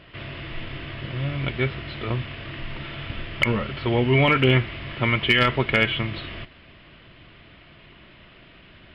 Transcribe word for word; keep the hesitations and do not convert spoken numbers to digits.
And I guess it's done. Alright, so what we want to do, come into your applications,